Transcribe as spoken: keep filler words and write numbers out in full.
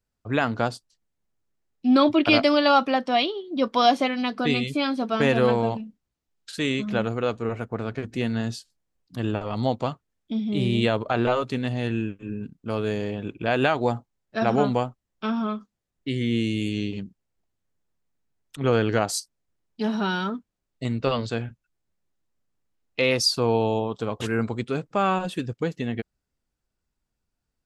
blancas. No, porque yo Para, tengo el lavaplato ahí. Yo puedo hacer una sí, conexión, se pueden hacer una pero conexión. sí, claro, es verdad, pero recuerda que tienes el lavamopa y a- al lado tienes el, lo de la- el agua, la Ajá, bomba ajá, y lo del gas. ajá. Entonces, eso te va a cubrir un poquito de espacio y después tiene que